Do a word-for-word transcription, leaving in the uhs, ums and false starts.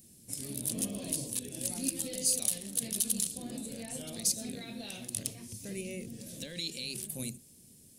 Basically. thirty-eight. thirty-eight point